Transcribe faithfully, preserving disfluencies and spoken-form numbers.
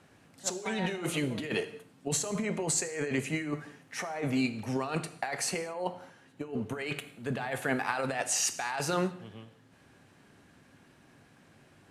So what do you do if you get it? Well, some people say that if you try the grunt exhale, you'll break the diaphragm out of that spasm. Mm-hmm.